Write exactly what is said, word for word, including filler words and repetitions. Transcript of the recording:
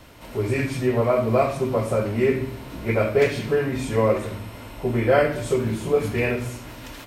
Pois ele te levará do laço do passarinheiro e da peste perniciosa, cobrirá-te sobre suas penas,